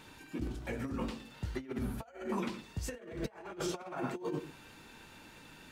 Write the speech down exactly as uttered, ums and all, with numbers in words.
I don't know. You're very good. Say the Mediana, I'm sorry, I told you.